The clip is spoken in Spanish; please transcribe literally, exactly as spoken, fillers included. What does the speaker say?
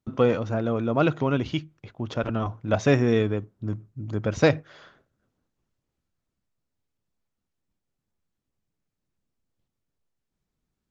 puede- o sea, lo, lo malo es que vos no elegís escuchar o no, lo haces de, de, de, de per se.